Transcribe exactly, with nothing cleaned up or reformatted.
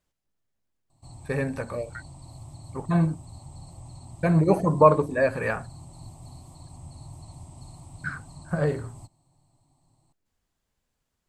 فهمتك اه. وكان كان بيخرج برضه في الاخر يعني. ايوه.